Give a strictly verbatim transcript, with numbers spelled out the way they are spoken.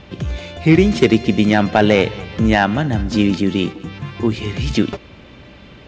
Hiring ceri kibi nyam pale nyaman nam jiri juri. Uyer hijui.